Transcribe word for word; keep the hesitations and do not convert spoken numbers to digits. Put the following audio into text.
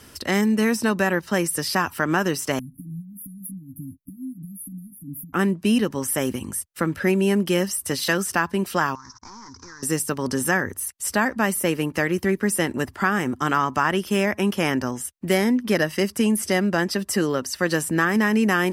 And there's no better place to shop for Mother's Day. Unbeatable savings, from premium gifts to show-stopping flowers and irresistible desserts. Start by saving thirty-three percent with Prime on all body care and candles. Then get a fifteen stem bunch of tulips for just nine ninety-nine